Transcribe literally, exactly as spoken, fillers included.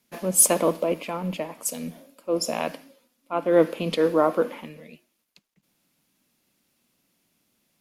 It was settled by John Jackson Cozad, father of painter Robert Henry.